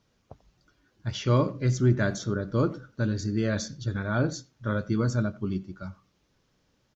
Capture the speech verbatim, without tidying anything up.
Això és veritat sobretot de les idees generals relatives a la política.